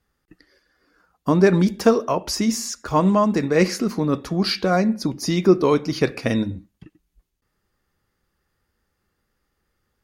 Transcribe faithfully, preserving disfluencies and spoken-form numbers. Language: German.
An der Mittelapsis kann man den Wechsel von Naturstein zu Ziegel deutlich erkennen.